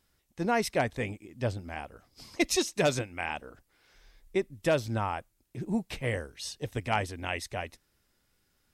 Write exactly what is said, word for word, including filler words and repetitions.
The nice guy thing, it doesn't matter. It just doesn't matter. It does not. Who cares if the guy's a nice guy?